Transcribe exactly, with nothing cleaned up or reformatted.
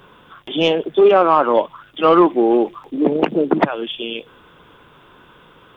အရင်အစိုးရကတော့ကျွန်တော်တို့ကိုဒီလိုမျိုးဖွဲ့စည်းထားလို့ရှိရင်